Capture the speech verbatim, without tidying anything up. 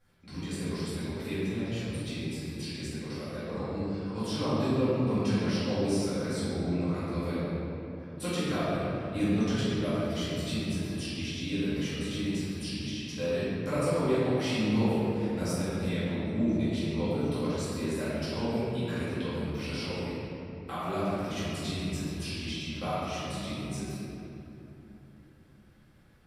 dwudziestego szóstego kwietnia tysiąc dziewięćset trzydziestego czwartego roku otrzymał dyplom ukończenia szkoły z zakresu ogólnohandlowego. Co ciekawe, jednocześnie w latach tysiąc dziewięćset trzydziesty pierwszy do tysiąc dziewięćset trzydziestego czwartego pracował jako księgowy, następnie jako główny księgowy w Towarzystwie Zaliczkowym i Kredytowym w Rzeszowie, a w latach tysiąc dziewięćset trzydziestego drugiego do tysiąc dziewięćset